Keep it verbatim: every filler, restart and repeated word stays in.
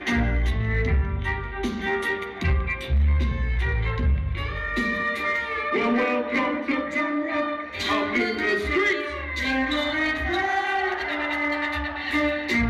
Welcome to